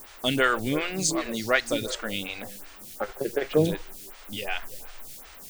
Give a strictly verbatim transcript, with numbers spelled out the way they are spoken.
Under wounds on the right side of the screen. Critical? Yeah.